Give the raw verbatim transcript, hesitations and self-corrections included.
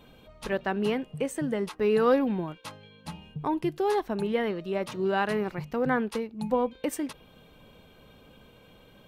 pero también es el del peor humor. Aunque toda la familia debería ayudar en el restaurante, Bob es el